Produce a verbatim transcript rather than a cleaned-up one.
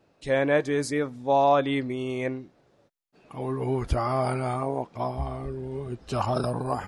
كنجزي الظالمين. قوله تعالى: وقالوا اتخذ الرحمن